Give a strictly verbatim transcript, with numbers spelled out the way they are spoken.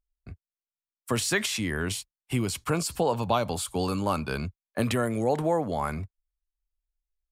For six years, he was principal of a Bible school in London, and during World War One,